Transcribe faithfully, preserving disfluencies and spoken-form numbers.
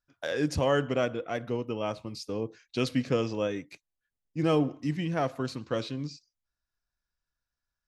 It's hard, but I'd I'd go with the last one still, just because like, you know, if you have first impressions,